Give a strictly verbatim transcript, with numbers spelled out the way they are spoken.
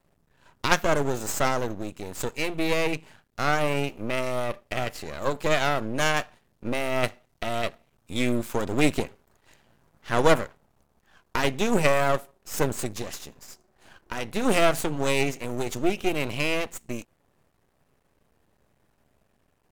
I thought it was a solid weekend. So N B A, I ain't mad at you. Okay, I'm not mad at you for the weekend. However, I do have some suggestions. I do have some ways in which we can enhance the